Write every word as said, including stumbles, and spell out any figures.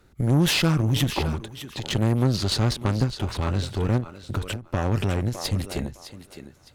مےٚ اوس شاہ روٗزِتھ گوٚمُت زِ چنئی منٛز زٕ ساس پندہ طوفانس دوران گژھن پاور لاینہٕ ژھیٚنتھ ینہِ۔